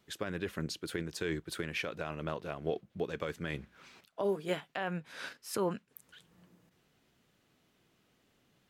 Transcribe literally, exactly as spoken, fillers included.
explain the difference between the two, between a shutdown and a meltdown, what, what they both mean. Oh, yeah. Um, so